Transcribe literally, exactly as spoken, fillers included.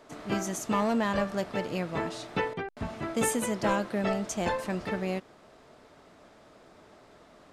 Use a small amount of liquid ear wash. This is a dog grooming tip from Career